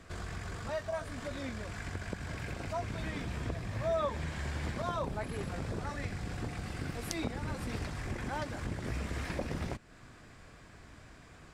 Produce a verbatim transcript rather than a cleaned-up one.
Vai atrás um bocadinho. Só um bocadinho. Oh! Oh! Para aqui, para ali. Assim, anda assim. Anda.